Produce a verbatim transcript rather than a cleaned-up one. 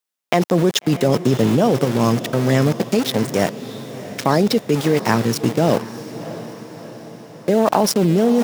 and for which we don't even know the long-term ramifications yet, trying to figure it out as we go. There are also millions